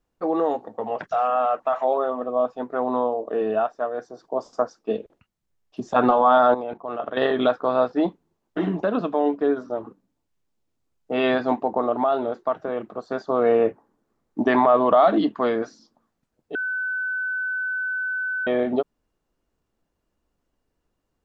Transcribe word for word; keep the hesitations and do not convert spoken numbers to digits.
Uno, que como está, está joven, ¿verdad? Siempre uno eh, hace a veces cosas que quizás no van eh, con las reglas, cosas así, pero supongo que es, um, es un poco normal, ¿no? Es parte del proceso de, de madurar y pues eh, yo